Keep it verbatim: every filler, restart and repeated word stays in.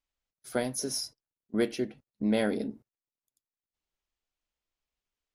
Francis Richard Marion.